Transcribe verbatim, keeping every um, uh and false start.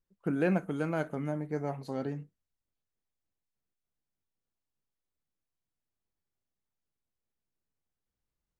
كلنا كلنا كنا بنعمل كده واحنا صغيرين.